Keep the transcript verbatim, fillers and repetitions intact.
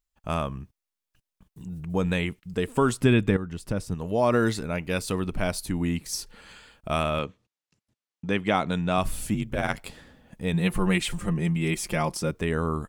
Um, when they, they first did it, they were just testing the waters, and I guess over the past two weeks, uh, they've gotten enough feedback and information from N B A scouts that they are